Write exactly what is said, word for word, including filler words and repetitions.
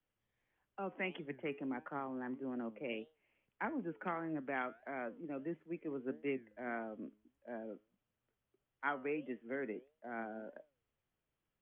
Oh, thank you for taking my call, and I'm doing okay. I was just calling about, uh, you know, this week it was a big um, uh, outrageous verdict uh,